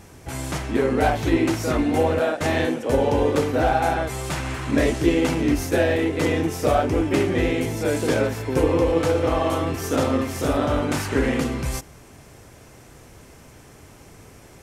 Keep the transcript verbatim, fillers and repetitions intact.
Your rash needs some water and all of that. Making you stay inside would be mean, so just put on some sunscreen.